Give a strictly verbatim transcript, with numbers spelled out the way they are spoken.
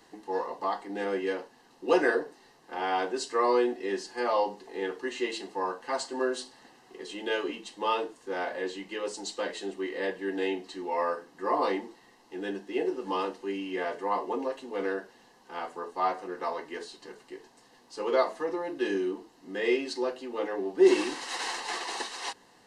for a Bacchanalia winner. Uh, this drawing is held in appreciation for our customers. As you know, each month, uh, as you give us inspections, we add your name to our drawing, and then at the end of the month, we uh, draw out one lucky winner uh, for a five hundred dollar gift certificate. So without further ado, May's lucky winner will be